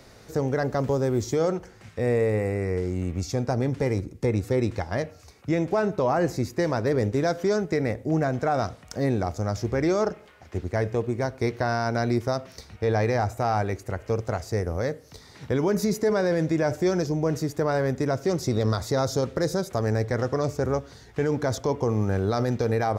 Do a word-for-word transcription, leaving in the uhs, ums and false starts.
Es un gran campo de visión eh, y visión también peri periférica, ¿eh? Y en cuanto al sistema de ventilación, tiene una entrada en la zona superior, la típica y tópica, que canaliza el aire hasta el extractor trasero, ¿eh? El buen sistema de ventilación es un buen sistema de ventilación sin demasiadas sorpresas, también hay que reconocerlo, en un casco con la mentonera